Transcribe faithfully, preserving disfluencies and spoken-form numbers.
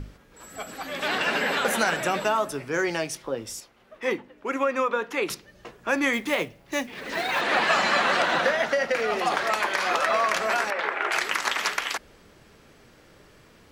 It's not a dump out, it's a very nice place. Hey, what do I know about taste? I married Peg. Hey! All right. All right.